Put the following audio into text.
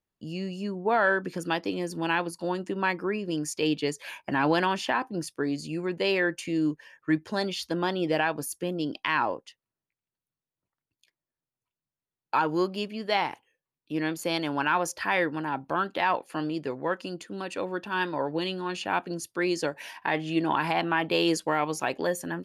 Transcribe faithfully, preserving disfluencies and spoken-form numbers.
you you were, because my thing is, when I was going through my grieving stages and I went on shopping sprees, you were there to replenish the money that I was spending out. I will give you that. You know what I'm saying? And when I was tired, when I burnt out from either working too much overtime or winning on shopping sprees, or I, you know, I had my days where I was like, listen, I'm